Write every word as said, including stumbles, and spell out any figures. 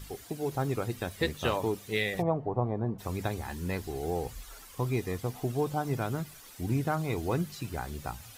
후보 단일화 했지 않습니까? 했죠. 또 예. 통영 고성에는 정의당이 안 내고 거기에 대해서 후보 단일화는 우리 당의 원칙이 아니다.